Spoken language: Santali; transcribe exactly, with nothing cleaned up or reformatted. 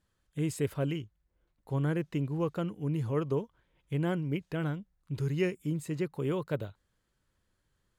ᱮᱭ ᱥᱮᱯᱷᱟᱞᱤ, ᱠᱳᱱᱟᱨᱮ ᱛᱤᱸᱜᱩ ᱟᱠᱟᱱ ᱩᱱᱤ ᱦᱚᱲ ᱫᱚ ᱮᱱᱟᱱ ᱢᱤᱫ ᱴᱟᱲᱟᱝ ᱫᱷᱩᱨᱤᱭᱟᱹ ᱤᱧ ᱥᱮᱡᱼᱮ ᱠᱚᱭᱚᱜ ᱟᱠᱟᱫᱟ ᱾